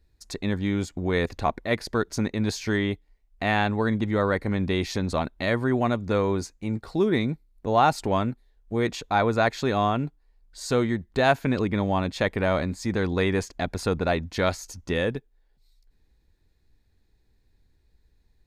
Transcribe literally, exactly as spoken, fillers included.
to interviews with top experts in the industry, and we're going to give you our recommendations on every one of those, including the last one, which I was actually on. So you're definitely going to want to check it out and see their latest episode that I just did.